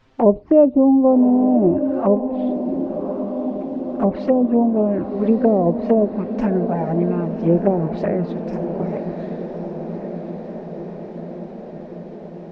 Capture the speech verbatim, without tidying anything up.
없어야 좋은 거는 없, 없어야 좋은 걸 우리가 없어야 좋다는 거야? 아니면 얘가 없어야 좋다는 거야?